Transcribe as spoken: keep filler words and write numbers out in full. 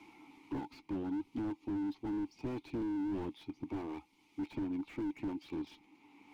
Broxbourne now forms one of thirteen wards of the borough, returning three councillors.